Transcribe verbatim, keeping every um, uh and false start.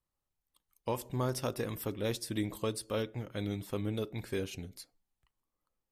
Oftmals hat er im Vergleich zu den Kreuzbalken einen verminderten Querschnitt.